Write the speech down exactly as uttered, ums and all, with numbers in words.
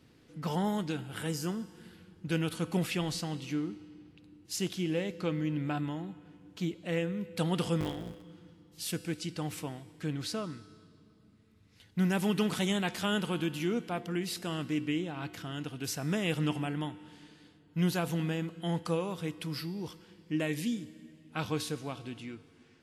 grande raison de notre confiance en Dieu, c'est qu'il est comme une maman qui aime tendrement ce petit enfant que nous sommes. Nous n'avons donc rien à craindre de Dieu, pas plus qu'un bébé a à craindre de sa mère normalement. Nous avons même encore et toujours la vie à recevoir de Dieu.